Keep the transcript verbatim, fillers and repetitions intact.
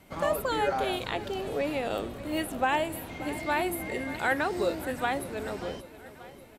That's why I can't, I can't with him. His vice, his vice is our notebooks. His vice is our notebooks.